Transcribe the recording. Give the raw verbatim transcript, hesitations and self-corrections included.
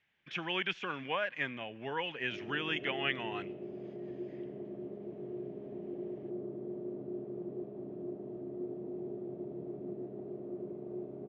to really discern what in the world is really going on.